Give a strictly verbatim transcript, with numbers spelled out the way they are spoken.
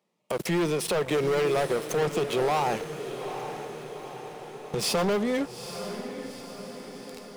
A few that start getting ready like a fourth of July. And some of you,